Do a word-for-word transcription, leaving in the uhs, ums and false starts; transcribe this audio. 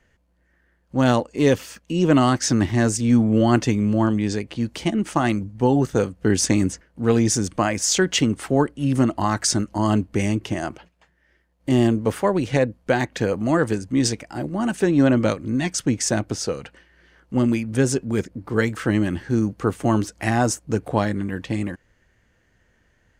Well, if Even Oxen has you wanting more music, you can find both of Bersane's releases by searching for Even Oxen on Bandcamp. And before we head back to more of his music, I want to fill you in about next week's episode when we visit with Greg Freeman, who performs as the Quiet Entertainer.